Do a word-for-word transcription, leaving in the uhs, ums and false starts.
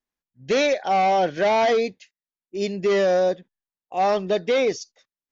They are right in there on the desk.